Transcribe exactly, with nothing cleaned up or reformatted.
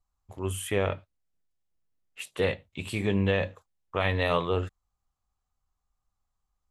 Rusya işte iki günde Ukrayna'yı alır.